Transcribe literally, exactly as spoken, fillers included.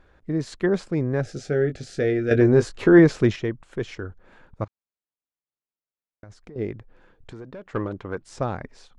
It is scarcely necessary to say that in this curiously shaped fissure the cascade, to the detriment of its size.